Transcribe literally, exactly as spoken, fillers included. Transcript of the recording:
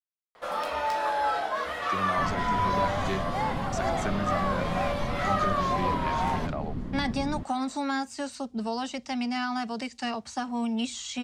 Je naozaj tých vodách, kde sa chceme zamerať na konkrétne príjemných minerálov. Na dennú konzumáciu sú dôležité minerálne vody, ktoré obsahujú nižší